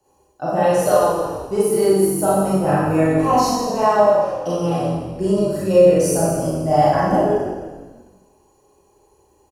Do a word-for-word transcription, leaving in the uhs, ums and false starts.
Okay, so this is something that I'm very passionate about, and being a creator is something that I never